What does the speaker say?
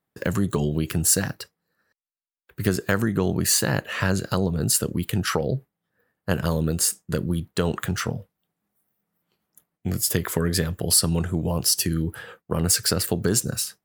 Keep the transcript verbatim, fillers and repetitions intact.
every goal we can set. Because every goal we set has elements that we control and elements that we don't control. Let's take, for example, someone who wants to run a successful business.